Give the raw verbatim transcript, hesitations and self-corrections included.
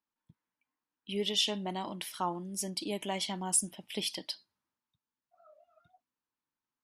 Jüdische Männer und Frauen sind ihr gleichermaßen verpflichtet.